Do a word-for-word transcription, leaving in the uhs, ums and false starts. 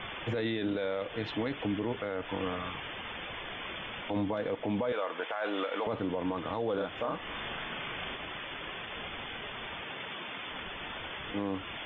زي اسمه ايه الكمبرو الكومبايلر بتاع لغه البرمجه، هو ده صح؟ امم